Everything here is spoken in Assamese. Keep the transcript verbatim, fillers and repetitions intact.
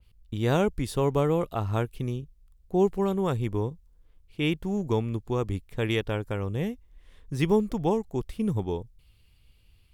ইয়াৰ পিছৰবাৰৰ আহাৰখিনি ক'ৰ পৰানো আহিব সেইটোও গম নোপোৱা ভিক্ষাৰী এটাৰ কাৰণে জীৱনটো বৰ কঠিন হ'ব।